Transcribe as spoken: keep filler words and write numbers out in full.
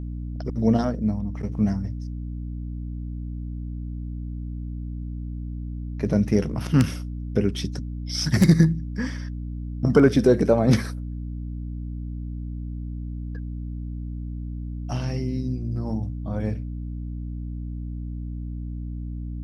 ¿Alguna vez? No, no creo que una vez. Qué tan tierno. Peluchito. ¿Un peluchito de qué tamaño? Ay, no. A ver.